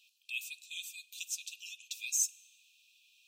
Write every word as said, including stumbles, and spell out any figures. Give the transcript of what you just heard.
Der Verkäufer kitzelte irgendwas.